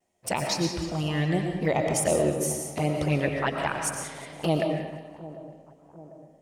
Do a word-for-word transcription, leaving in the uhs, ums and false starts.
to actually plan your episodes and plan your podcast. And